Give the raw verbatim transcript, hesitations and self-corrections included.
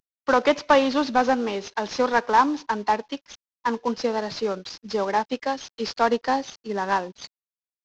però aquests països basen més els seus reclams antàrtics en consideracions geogràfiques, històriques i legals.